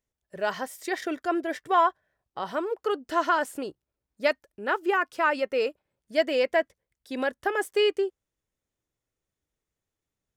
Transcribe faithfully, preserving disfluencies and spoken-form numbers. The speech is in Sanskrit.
रहस्यशुल्कं दृष्ट्वा अहं क्रुद्धः अस्मि यत् न व्याख्यायते यदेतत् किमर्थम् अस्ति इति।